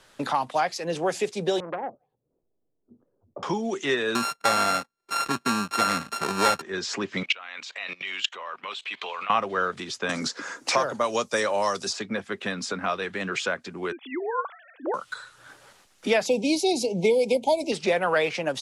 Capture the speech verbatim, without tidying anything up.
complex and is worth fifty billion dollars. Who is uh, Sleeping Giants? What is Sleeping Giants and NewsGuard? Most people are not aware of these things. Talk sure. about what they are, the significance, and how they've intersected with your work. Yeah, so these is they're, they're part of this generation of